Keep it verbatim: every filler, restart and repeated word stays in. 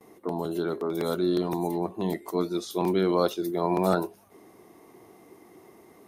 Rumugirako zihariye mu nkiko zisumbuye bashyizwe mu myanya